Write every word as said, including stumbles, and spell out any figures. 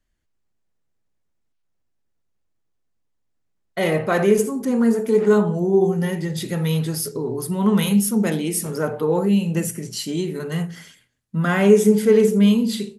É, Paris não tem mais aquele glamour, né, de antigamente. Os, os monumentos são belíssimos, a torre é indescritível, né? Mas, infelizmente,